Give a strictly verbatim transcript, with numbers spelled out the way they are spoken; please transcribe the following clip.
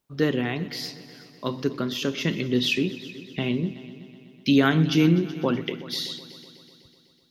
the ranks of the construction industry and Tianjin politics.